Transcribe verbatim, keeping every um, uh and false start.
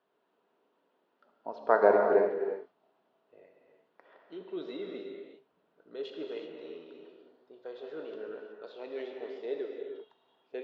Vamos pagar em breve. É. Inclusive, mês que vem tem, tem festa junina, né? Nossas reuniões de conselho